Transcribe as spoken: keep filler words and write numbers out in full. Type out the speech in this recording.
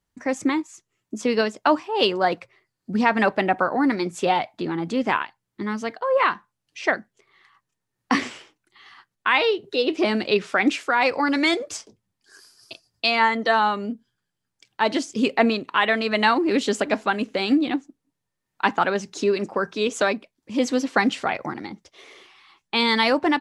Christmas. And so he goes, oh, hey, like we haven't opened up our ornaments yet. Do you want to do that? And I was like, oh yeah, sure. I gave him a French fry ornament and, um, I just, he, I mean, I don't even know. It was just like a funny thing, you know, I thought it was cute and quirky. So I, his was a French fry ornament and I opened up